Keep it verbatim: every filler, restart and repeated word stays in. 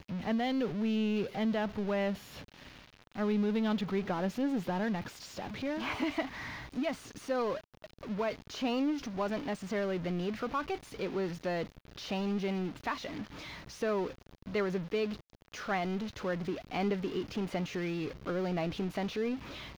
And then we end up with, are we moving on to Greek goddesses? Is that our next step here? Yes. So what changed wasn't necessarily the need for pockets. It was the change in fashion. So there was a big trend toward the end of the eighteenth century, early nineteenth century,